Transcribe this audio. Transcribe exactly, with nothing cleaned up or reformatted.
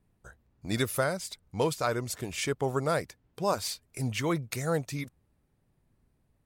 Need it fast? Most items can ship overnight. Plus, enjoy guaranteed